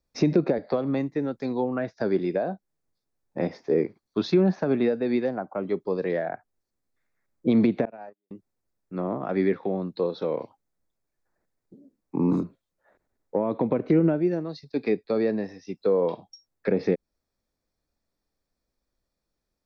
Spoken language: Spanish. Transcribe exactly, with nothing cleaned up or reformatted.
Siento que actualmente no tengo una estabilidad, este, pues sí, una estabilidad de vida en la cual yo podría invitar a alguien, ¿no? A vivir juntos o, mm, o a compartir una vida, ¿no? Siento que todavía necesito crecer.